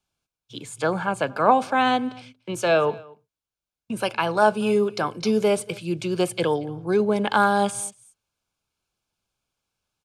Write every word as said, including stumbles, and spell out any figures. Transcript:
He still has a girlfriend, and so he's like, "I love you, don't do this. If you do this, it'll ruin us."